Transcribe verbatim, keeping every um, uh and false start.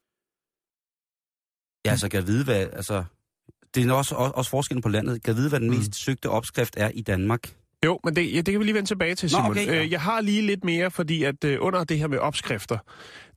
Ja, altså, kan jeg vide, hvad... Altså, det er også, også, også forskellen på landet. Kan jeg vide, hvad den mm. mest søgte opskrift er i Danmark? Jo, men det, ja, det kan vi lige vende tilbage til, Simon. Nå, okay, ja. Jeg har lige lidt mere, fordi at uh, under det her med opskrifter,